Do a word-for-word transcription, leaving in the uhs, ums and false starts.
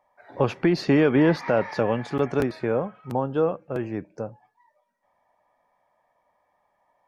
Hospici havia estat, segons la tradició, monjo a Egipte.